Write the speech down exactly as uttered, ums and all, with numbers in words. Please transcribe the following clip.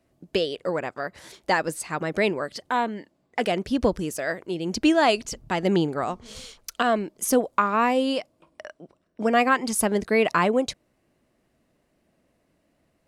bait or whatever. That was how my brain worked. Um, again, people pleaser, needing to be liked by the mean girl. Um, so I, when I got into seventh grade, I went to